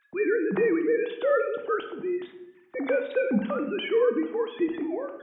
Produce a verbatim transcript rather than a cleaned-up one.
Later in the day, we made a start on the first of these and got seven tons ashore before ceasing work.